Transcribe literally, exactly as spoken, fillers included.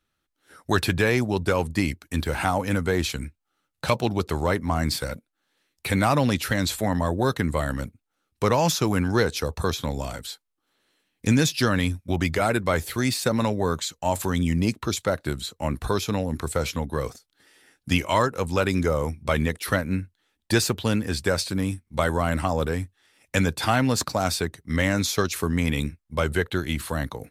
where today we'll delve deep into how innovation, coupled with the right mindset, can not only transform our work environment, but also enrich our personal lives. In this journey, we'll be guided by three seminal works offering unique perspectives on personal and professional growth. The Art of Letting Go by Nick Trenton, Discipline is Destiny by Ryan Holiday, and the timeless classic Man's Search for Meaning by Viktor E. Frankl.